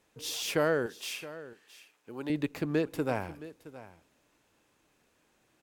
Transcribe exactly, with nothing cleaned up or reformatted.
church. And we need to commit to that.